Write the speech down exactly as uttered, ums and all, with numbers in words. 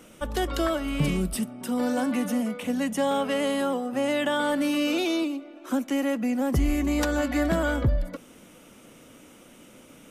कोई जिथों लंघ जे खिल जावे ओ वेड़ा नी हाँ तेरे बिना जी नहीं लगना।